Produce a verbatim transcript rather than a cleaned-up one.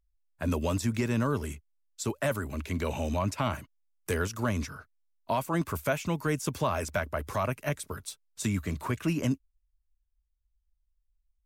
and the ones who get in early so everyone can go home on time. There's Grainger, offering professional-grade supplies backed by product experts so you can quickly and